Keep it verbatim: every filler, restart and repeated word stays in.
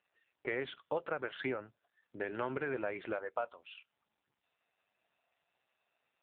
que es otra versión del nombre de la isla de Patos.